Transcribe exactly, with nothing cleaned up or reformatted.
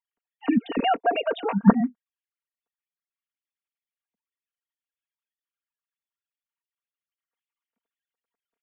둘 중에 어떤 게 더 좋아해?